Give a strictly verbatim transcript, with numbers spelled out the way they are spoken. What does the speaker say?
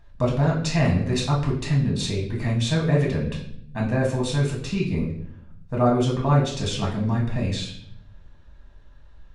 But about ten this upward tendency became so evident, and therefore so fatiguing, that I was obliged to slacken my pace.